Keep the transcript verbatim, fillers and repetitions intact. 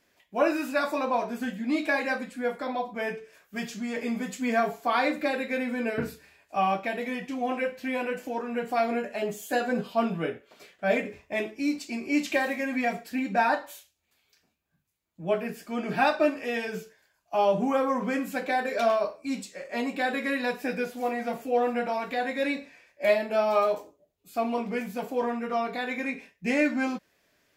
What is this raffle about? This is a unique idea which we have come up with, which we in which we have five category winners, uh, category two hundred, three hundred, four hundred, five hundred, and seven hundred, right? And each in each category we have three bats. What is going to happen is uh, whoever wins the category, uh, each any category. Let's say this one is a four hundred dollar category, and uh, someone wins the four hundred dollar category. They will